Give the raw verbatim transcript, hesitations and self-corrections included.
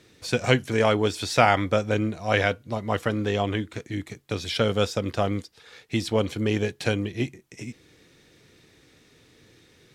So hopefully I was for Sam, but then I had like my friend Leon, who who does a show with us sometimes. He's one for me that turned me. He, he,